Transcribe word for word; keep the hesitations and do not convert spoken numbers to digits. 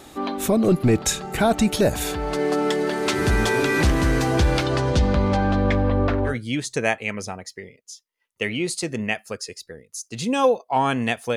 Von und mit Kati Kleff. They're used to that Amazon experience. They're used to the Netflix experience. Did you know on Netflix,